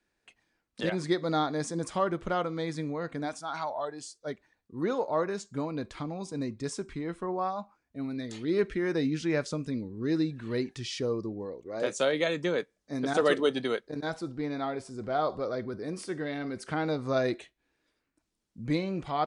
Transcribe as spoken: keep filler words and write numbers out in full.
Things yeah. get monotonous and it's hard to put out amazing work. And that's not how artists, like real artists go into tunnels and they disappear for a while. And when they reappear, they usually have something really great to show the world, right? That's how you got to do it. And that's, that's the right what, way to do it. And that's what being an artist is about. But like with Instagram, it's kind of like being popular.